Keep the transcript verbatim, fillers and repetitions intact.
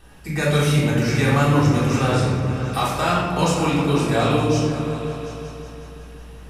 την κατοχή με τους Γερμανούς, με τους Νάζι. Αυτά ως πολιτικός διάλογος